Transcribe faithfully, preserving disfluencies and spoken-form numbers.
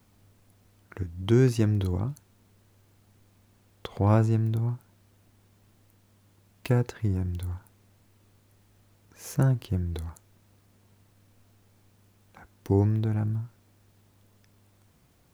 le deuxième doigt, troisième doigt, quatrième doigt, cinquième doigt, la paume de la main,